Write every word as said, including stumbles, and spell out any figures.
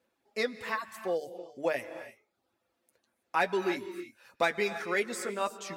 impactful way. I believe by being courageous enough to